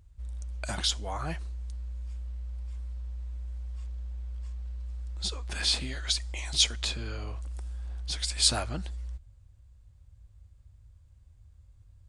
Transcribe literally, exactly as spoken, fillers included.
X Y. So this here is the answer to sixty-seven.